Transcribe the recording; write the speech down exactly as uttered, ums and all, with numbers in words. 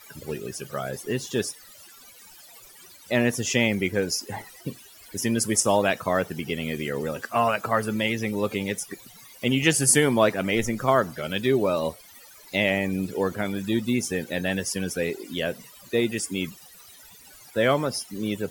completely surprised. It's just, and it's a shame because as soon as we saw that car at the beginning of the year, we we're like, oh, that car's amazing looking. It's, and you just assume like amazing car, gonna do well, and or gonna do decent. And then as soon as they, yeah, they just need, they almost need to